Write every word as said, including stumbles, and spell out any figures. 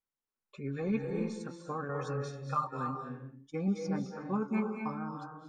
To raid his supporters in Scotland, James sent clothing, arms,